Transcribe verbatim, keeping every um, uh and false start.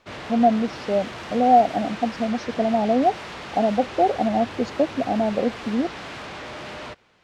هما مش اللي هو انا محدش هيمشي كلامه عليا، انا بكبر، انا ما عدتش طفل، انا بقيت كبير.